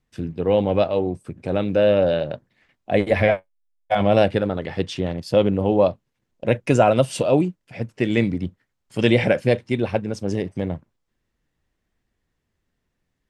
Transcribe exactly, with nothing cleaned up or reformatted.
في الدراما بقى وفي الكلام ده، اي حاجه عملها كده ما نجحتش يعني، بسبب ان هو ركز على نفسه قوي في حته الليمبي دي، فضل يحرق فيها كتير لحد الناس ما زهقت منها.